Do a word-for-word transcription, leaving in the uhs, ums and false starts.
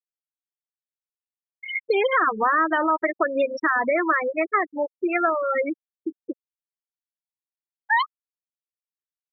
พี่ถามว่าแล้วเราเป็นคนเย็นชาได้ไหมเนี่ยค่ะมุกพี่เลย